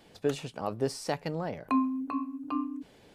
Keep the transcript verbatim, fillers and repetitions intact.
position of this second layer.